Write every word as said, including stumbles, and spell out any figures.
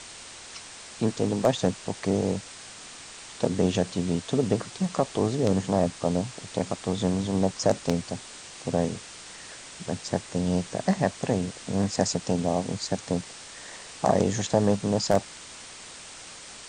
Entendo bastante, porque também já tive. Tudo bem que eu tinha catorze anos na época, né? Eu tinha catorze anos e um metro e setenta por aí. um metro e setenta, é, por aí. um metro e sessenta e nove, um metro e setenta. Aí, justamente nessa.